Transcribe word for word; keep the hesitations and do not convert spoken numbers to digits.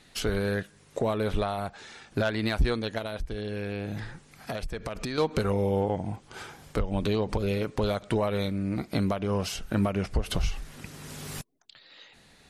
sé cuál es la, la alineación de cara a este a este partido, pero pero como te digo, puede puede actuar en, en varios en varios puestos.